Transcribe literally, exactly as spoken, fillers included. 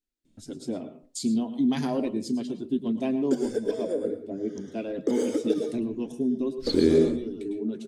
O sea, o sea, si no, y más ahora que encima yo te estoy contando, vos no vas a poder estar ahí con cara de póker si están los dos juntos, sí. Que uno